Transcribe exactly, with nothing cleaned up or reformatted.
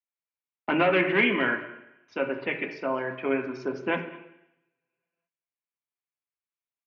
"Another dreamer," said the ticket seller to his assistant.